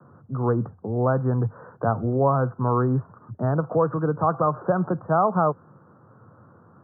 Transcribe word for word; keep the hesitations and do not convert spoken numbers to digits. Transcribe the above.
great legend that was Maurice. And, of course, we're going to talk about Femme Fatale, how